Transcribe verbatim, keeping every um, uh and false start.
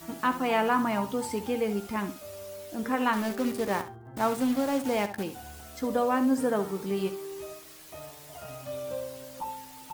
आफाया लामायाव दसे गेलेहैथां ओंखारलाङो गोमजोरा रावजोंबो रायज्लायाखै। सौदावआ नोजोराव गोग्लैयो।